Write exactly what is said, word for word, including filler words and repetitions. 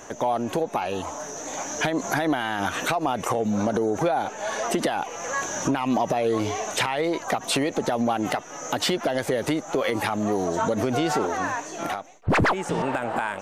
กรทั่วไปให้ให้มาเข้ามาชมมาดูเพื่อที่จะนำเอาไปใช้กับชีวิตประจำวันกับอาชีพการเกษตรที่ตัวเองทำอยู่บนพื้นที่สูงนะครับที่สูงต่างๆ